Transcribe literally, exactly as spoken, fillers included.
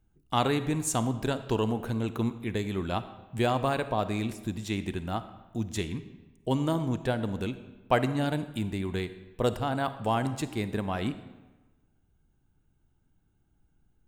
Arabian സമുദ്ര തുറമുഖങ്ങൾക്കും ഇടയിലുള്ള വ്യാപാരപാതയിൽ സ്ഥിതിചെയ്തിരുന്ന ഉജ്ജയിൻ ഒന്നാം നൂറ്റാണ്ട് മുതൽ പടിഞ്ഞാറൻ ഇന്ത്യയുടെ പ്രധാന വാണിജ്യകേന്ദ്രമായി